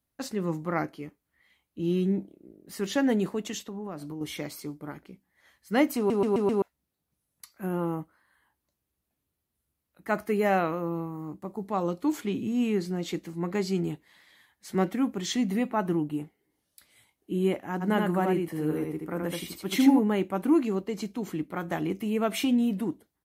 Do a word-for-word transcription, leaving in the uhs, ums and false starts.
счастливы в браке и совершенно не хочет, чтобы у вас было счастье в браке. Знаете, как-то я покупала туфли и, значит, в магазине смотрю, пришли две подруги. И одна, одна говорит этой продавщице: почему вы моей подруге вот эти туфли продали? Это ей вообще не идут.